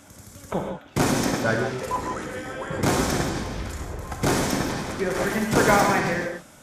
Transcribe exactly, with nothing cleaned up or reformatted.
You freaking forgot my hair.